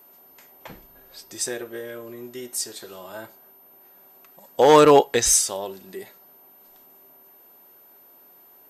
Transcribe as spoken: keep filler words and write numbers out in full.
Se ti serve un indizio ce l'ho, eh. Oro e soldi.